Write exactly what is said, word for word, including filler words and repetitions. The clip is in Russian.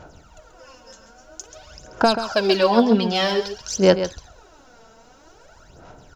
Как хамелеоны меняют цвет.